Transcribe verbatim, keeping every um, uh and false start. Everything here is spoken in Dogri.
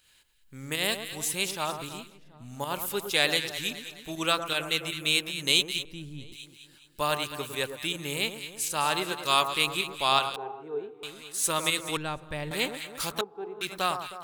में कुसै शा बी मर्फ चैलेंज गी पूरा करने दी मेद नेईं कीती ही, पर इक व्यक्ति ने सारी रुकावटें गी पार करदे होई समें कोला पैह्‌लें खत्म करी दित्ता।